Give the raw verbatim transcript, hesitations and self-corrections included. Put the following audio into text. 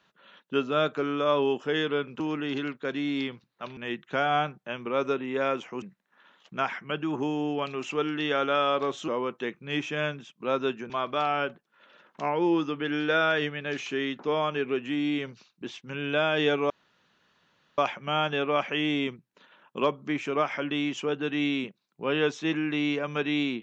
Jazakallahu khairan tulihil kareem. Amnaid Khan and brother Riyaz Hussain. Nahmaduhu wa nusalli ala rasul. Our technicians, brother Junmabad. A'udhu billahi minash shaitanir rajim. Bismillahir rahmanir rahim. Rabbi shrah li sadri wa yassir li amri